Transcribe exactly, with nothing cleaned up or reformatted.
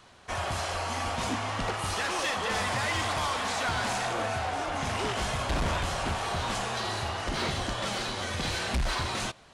That's it, Daddy. Now you call the shots.